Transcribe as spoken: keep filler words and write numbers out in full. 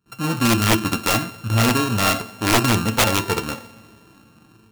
ഈ ദേവിയെ പിടിക്കാൻ ഭൈരവ്നാഥ് ഓടിയെന്ന് പറയപ്പെടുന്നു.